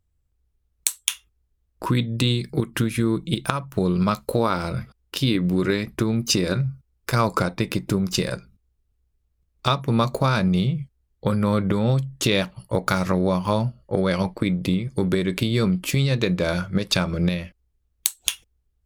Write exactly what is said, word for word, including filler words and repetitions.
Kwidi otucu i apple makwar ki ibute tungcel ka okati ki tungcel. Apple makwar-ni onongo dong ocek okato woko oweko kwidi obedo ki yom cwiny adada me camone.